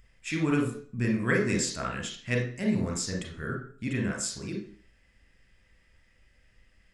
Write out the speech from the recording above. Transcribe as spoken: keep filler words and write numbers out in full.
She would have been greatly astonished had anyone said to her, "You do not sleep?"